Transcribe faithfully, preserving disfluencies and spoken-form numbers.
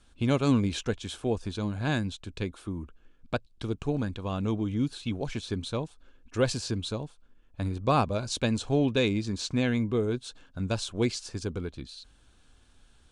He not only stretches forth his own hands to take food, but to the torment of our noble youths he washes himself, dresses himself, and his barber spends whole days in snaring birds, and thus wastes his abilities.